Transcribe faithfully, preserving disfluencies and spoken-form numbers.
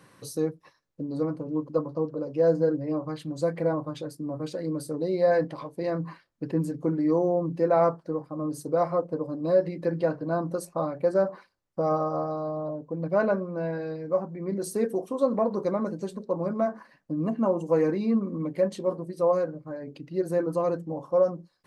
الصيف، إنه زي ما أنت بتقول كده مرتبط بالأجازة اللي هي ما فيهاش مذاكرة، ما فيهاش أس- ما فيهاش أي مسؤولية. أنت حرفيا بتنزل كل يوم تلعب، تروح حمام السباحة، تروح النادي، ترجع تنام، تصحى، هكذا. فكنا فعلا آه، الواحد بيميل للصيف. وخصوصا برضو كمان ما تنساش نقطة مهمة، إن إحنا وصغيرين ما كانش برضو في ظواهر كتير زي اللي ظهرت مؤخرا،